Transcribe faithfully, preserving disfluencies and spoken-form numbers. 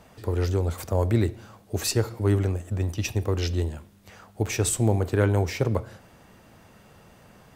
поврежденных автомобилей у всех выявлены идентичные повреждения. Общая сумма материального ущерба